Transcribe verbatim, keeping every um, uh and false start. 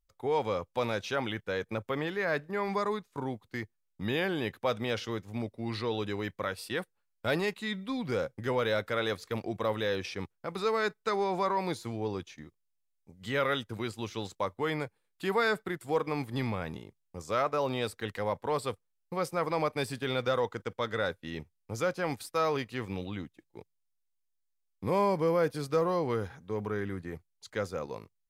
Подкова по ночам летает на помеле, а днем ворует фрукты. Мельник подмешивает в муку желудевый просев, а некий Дуда, говоря о королевском управляющем, обзывает того вором и сволочью. Геральт выслушал спокойно, кивая в притворном внимании. Задал несколько вопросов, в основном относительно дорог и топографии. Затем встал и кивнул Лютику. «Ну, бывайте здоровы, добрые люди», — сказал он.